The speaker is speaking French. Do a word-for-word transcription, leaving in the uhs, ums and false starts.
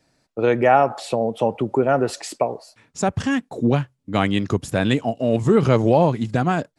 regardent et sont, sont au courant de ce qui se passe. Ça prend quoi, gagner une Coupe Stanley? On, on veut revoir, évidemment,